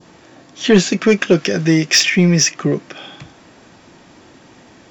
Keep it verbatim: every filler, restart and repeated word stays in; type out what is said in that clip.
Here's a quick look at the extremist group.